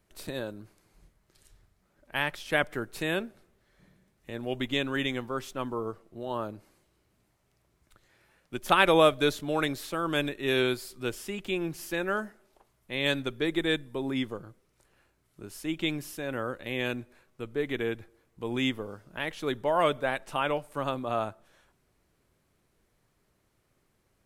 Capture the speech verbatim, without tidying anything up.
ten. Acts chapter ten, and we'll begin reading in verse number one. The title of this morning's sermon is The Seeking Sinner and the Bigoted Believer. The Seeking Sinner and the Bigoted Believer. I actually borrowed that title from uh,